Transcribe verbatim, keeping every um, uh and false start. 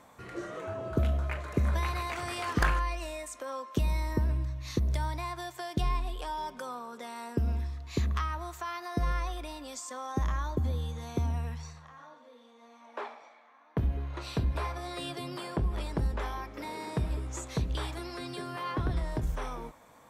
Whenever your heart is broken, don't ever forget you're golden. I will find the light in your soul, I'll be there. Never leaving you in the darkness, even when you're out of focus.